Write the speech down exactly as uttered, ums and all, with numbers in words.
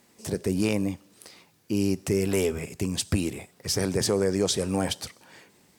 te llene y te eleve y te inspire. Ese es el deseo de Dios y el nuestro.